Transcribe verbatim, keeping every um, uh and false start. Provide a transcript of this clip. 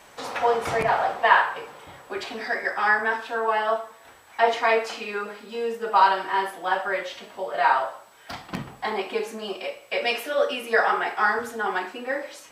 just pulling straight out like that, which can hurt your arm after a while. I try to use the bottom as leverage to pull it out. And it gives me, it, it makes it a little easier on my arms and on my fingers.